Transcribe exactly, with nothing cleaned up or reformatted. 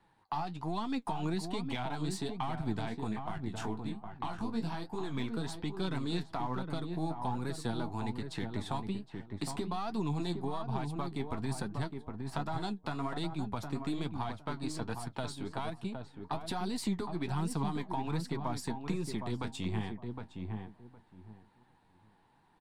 आज गोवा में कांग्रेस के ग्यारह में से आठ विधायकों ने पार्टी छोड़ दी। आठों विधायकों ने मिलकर स्पीकर रमेश तावड़कर को कांग्रेस से अलग होने की चिट्ठी सौंपी। इसके बाद उन्होंने गोवा भाजपा के प्रदेश अध्यक्ष सदानंद तनवड़े की उपस्थिति में भाजपा की सदस्यता स्वीकार की। अब चालीस सीटों की विधानसभा में कांग्रेस के पास सिर्फ तीन सीटें बची हैं।